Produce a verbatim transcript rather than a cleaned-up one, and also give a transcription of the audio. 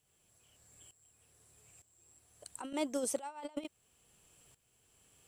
अब मैं दूसरा वाला भी